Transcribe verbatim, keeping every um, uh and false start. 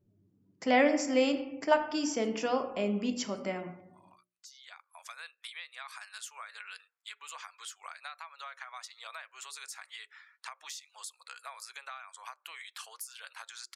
Clarence Lane, Clarke Quay Central and Beach Hotel。基亚哦，反正里面你要喊得出来的人，也不是说喊不出来。那他们都在开发新药，那也不是说这个产业它不行或什么的。那我只是跟大家讲说，它对于投资人，它就是